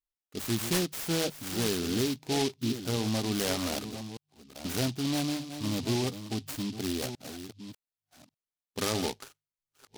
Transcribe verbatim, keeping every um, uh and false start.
Посвящается Джею Лейку и Элмару Леонарду. Джентльмены, мне было очень приятно. Пролог.